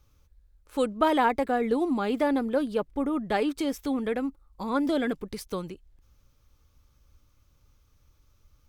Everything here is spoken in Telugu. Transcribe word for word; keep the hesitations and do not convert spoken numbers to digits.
ఫుట్బాల్ ఆటగాళ్లు మైదానంలో ఎప్పుడూ డైవ్ చేస్తూ ఉండడం ఆందోళన పుట్టిస్తోంది.